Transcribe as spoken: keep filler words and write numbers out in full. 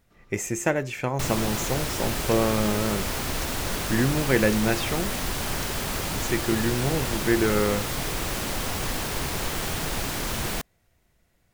Et c'est ça la différence, à mon sens, entre euh, l'humour et l'animation. C'est que l'humour, vous pouvez le...